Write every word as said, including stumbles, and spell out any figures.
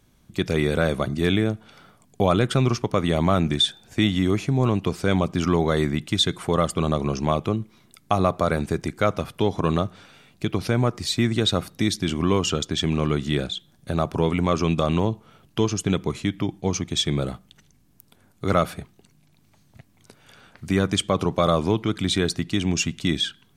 και τα Ιερά Ευαγγέλια, ο Αλέξανδρος Παπαδιαμάντης θίγει όχι μόνο το θέμα της λογαειδικής εκφοράς των αναγνωσμάτων, αλλά παρενθετικά ταυτόχρονα και το θέμα της ίδιας αυτής της γλώσσας της υμνολογίας, ένα πρόβλημα ζωντανό τόσο στην εποχή του όσο και σήμερα. Γράφει: «Δια της πατροπαραδότου εκκλησιαστικής μουσικής